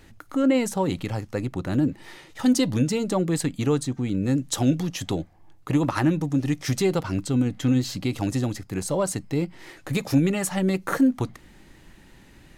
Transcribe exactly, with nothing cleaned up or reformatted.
꺼내서 얘기를 하겠다기보다는 현재 문재인 정부에서 이뤄지고 있는 정부 주도 그리고 많은 부분들이 규제에 더 방점을 두는 식의 경제정책들을 써왔을 때 그게 국민의 삶에 큰 보